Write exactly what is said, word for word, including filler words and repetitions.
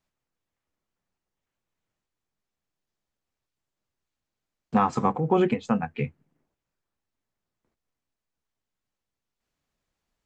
ああ、そっか、高校受験したんだっけ？